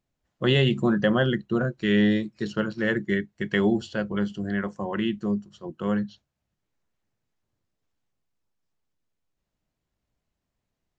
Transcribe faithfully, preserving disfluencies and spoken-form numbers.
Oye, y con el tema de lectura, ¿qué, qué sueles leer? ¿Qué, qué te gusta? ¿Cuál es tu género favorito? ¿Tus autores?